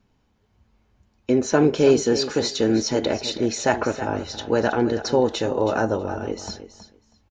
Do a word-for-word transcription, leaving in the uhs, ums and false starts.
In some cases Christians had actually sacrificed, whether under torture or otherwise.